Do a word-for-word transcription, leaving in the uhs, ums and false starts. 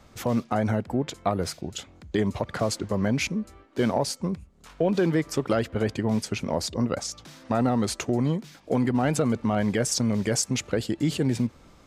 von Einheit gut, alles gut, dem Podcast über Menschen, den Osten und den Weg zur Gleichberechtigung zwischen Ost und West. Mein Name ist Toni und gemeinsam mit meinen Gästinnen und Gästen spreche ich in diesem